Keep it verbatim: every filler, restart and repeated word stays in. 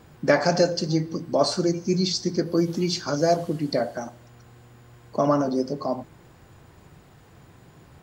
দেখা যাচ্ছে যে বছরে তিরিশ থেকে পঁয়ত্রিশ হাজার কোটি টাকা কমানো যেত কম